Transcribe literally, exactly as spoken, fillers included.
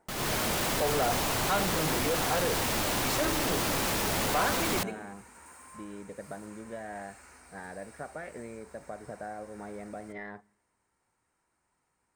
Paula Anggun Yun ada bisa tuh pasti di nah, di dekat Bandung juga. Nah, dan kenapa ini tempat wisata lumayan banyak